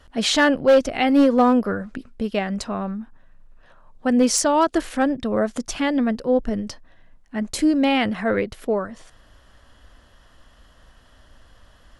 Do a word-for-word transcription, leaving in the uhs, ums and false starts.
"I shan't wait any longer," be- began Tom, when they saw the front door of the tenement opened, and two men hurried forth.